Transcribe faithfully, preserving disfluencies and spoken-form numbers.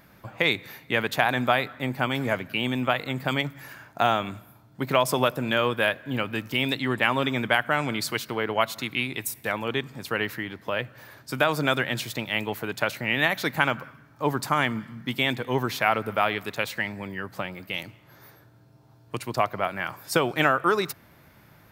Hey, you have a chat invite incoming, you have a game invite incoming. Um, we could also let them know that you know, the game that you were downloading in the background when you switched away to watch T V, it's downloaded, it's ready for you to play. So that was another interesting angle for the touchscreen. And it actually kind of, over time, began to overshadow the value of the touchscreen when you're playing a game, which we'll talk about now. So in our early